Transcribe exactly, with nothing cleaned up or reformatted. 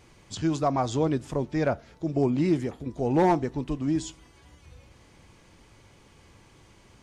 os rios da Amazônia, de fronteira com Bolívia, com Colômbia, com tudo isso.